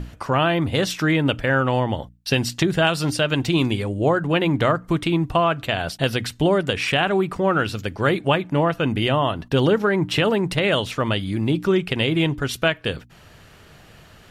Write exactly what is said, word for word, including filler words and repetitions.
crime, history, and the paranormal. Since two thousand seventeen, the award-winning Dark Poutine podcast has explored the shadowy corners of the Great White North and beyond, delivering chilling tales from a uniquely Canadian perspective.